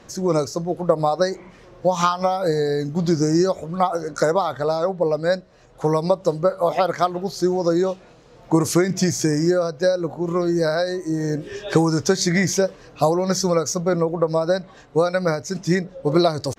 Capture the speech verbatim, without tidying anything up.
si wanaagsan buu ku dhamaaday waxaana gudideeyay xubnaha qaybaha kale ay u ballameen kulamo dambe oo xeerka lagu sii wadayo gorfeyntiisa iyo haddii la ku rooyahay ka wada tashigiisa hawlana si wanaagsan bay noogu dhamaadeen waana mahadsantihiin wabillahi tawfiiq